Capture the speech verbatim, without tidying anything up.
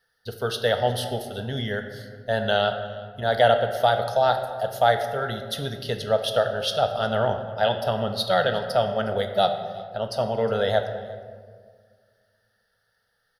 the first day of homeschool for the new year, and uh, you know, I got up at five o'clock. At five thirty, two of the kids are up starting their stuff on their own. I don't tell them when to start. I don't tell them when to wake up. I don't tell them what order they have to